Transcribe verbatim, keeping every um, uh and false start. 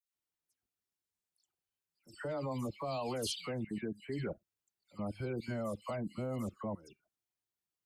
The crowd on the far left seemed to get bigger, and I heard now a faint murmur from it.